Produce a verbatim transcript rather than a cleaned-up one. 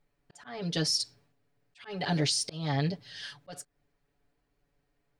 time just trying to understand what's